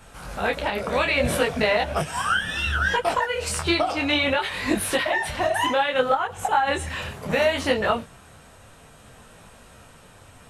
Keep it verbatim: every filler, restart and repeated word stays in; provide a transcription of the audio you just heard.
Okay, Freudian slip there. A college student in the United States has made a life-size version of